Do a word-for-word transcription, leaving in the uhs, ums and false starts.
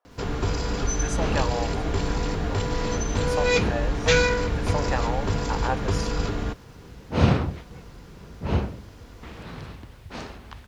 deux cent quarante, deux cent treize, deux cent quarante à Havre-Sud.